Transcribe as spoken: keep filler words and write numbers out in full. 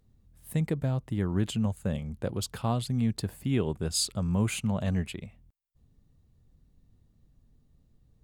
Think about the original thing that was causing you to feel this emotional energy.